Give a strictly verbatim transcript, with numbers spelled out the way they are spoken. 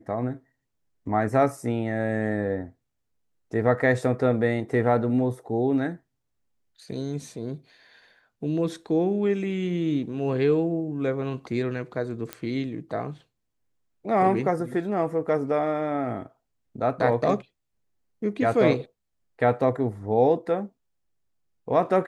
e tal, né? Mas assim, é... teve a questão também, teve a do Moscou, né? Sim, sim. O Moscou, ele morreu levando um tiro, né? Por causa do filho e tal. Foi Não, por bem causa do filho triste. não, foi por causa da, da Da Tóquio. Tóquio? E o Que que a, foi? Tó- que a Tóquio volta. Ou a Tóquio